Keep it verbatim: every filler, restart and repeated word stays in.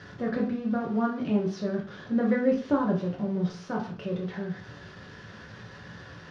There could be but one answer, and the very thought of it almost suffocated her.